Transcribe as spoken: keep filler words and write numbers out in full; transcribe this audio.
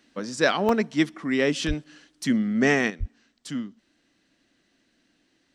He said, I want to give creation to man, to